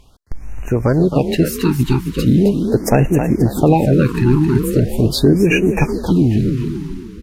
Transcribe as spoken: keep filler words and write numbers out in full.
Giovanni Battista Guidi bezeichnet ihn in voller Anerkennung als den französischen Tartini.